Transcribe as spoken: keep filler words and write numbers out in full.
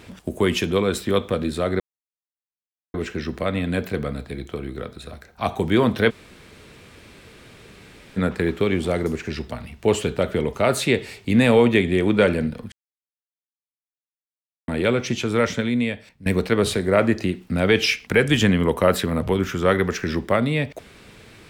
u koji će dolaziti otpad iz Zagrebačke županije ne treba na teritoriju grada Zagreba. Ako bi on trebao na teritoriju Zagrebačke županije. Postoje takve lokacije i ne ovdje gdje je udaljen Jelačića zračne linije, nego treba se graditi na već predviđenim lokacijama na području Zagrebačke županije